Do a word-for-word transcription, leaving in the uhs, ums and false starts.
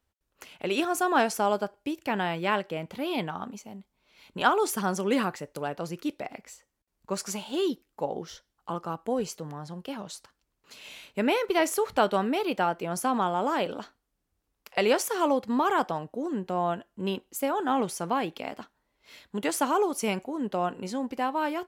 Eli ihan sama, jos sä aloitat pitkän ajan jälkeen treenaamisen, niin alussahan sun lihakset tulee tosi kipeäksi, koska se heikkous alkaa poistumaan sun kehosta. Ja meidän pitäisi suhtautua meditaation samalla lailla. Eli jos sä haluat maraton kuntoon, niin se on alussa vaikeeta. Mutta jos sä haluat siihen kuntoon, niin sun pitää vaan